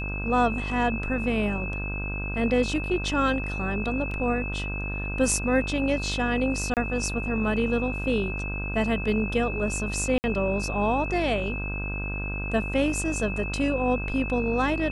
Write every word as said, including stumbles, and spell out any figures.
Love had prevailed, and as Yuki-chan climbed on the porch, besmirching its shining surface with her muddy little feet that had been guiltless of sandals all day, the faces of the two old people lighted